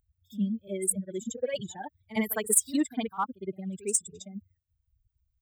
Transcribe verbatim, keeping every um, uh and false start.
king is in a relationship with Aisha, and it's like this huge kind of complicated family tree situation.